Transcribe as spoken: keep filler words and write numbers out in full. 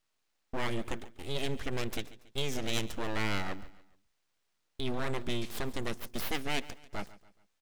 while you could implement it easily into a lab, you want to be something that's specific, that's